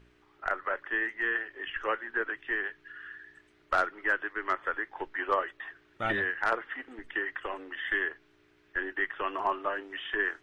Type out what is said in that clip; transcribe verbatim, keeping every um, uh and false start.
البته یه اشکالی داره که برمیگرده به مسئله کپی رایت. بله. که هر فیلمی که اکران میشه، یعنی اکران آنلاین میشه